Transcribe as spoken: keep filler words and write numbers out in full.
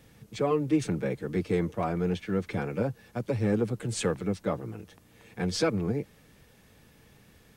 John Diefenbaker became Prime Minister of Canada at the head of a Conservative government. And suddenly,